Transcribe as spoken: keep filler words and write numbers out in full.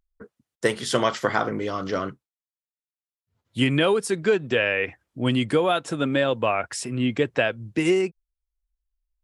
Thank you so much for having me on, John. You know it's a good day when you go out to the mailbox and you get that big